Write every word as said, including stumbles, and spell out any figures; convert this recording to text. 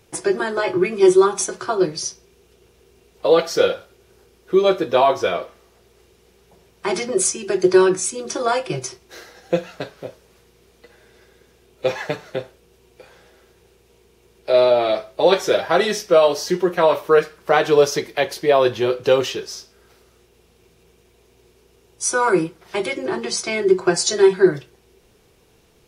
But my light ring has lots of colors. Alexa, who let the dogs out? I didn't see, but the dogs seem to like it. uh, Alexa, how do you spell supercalifragilisticexpialidocious? Sorry, I didn't understand the question I heard.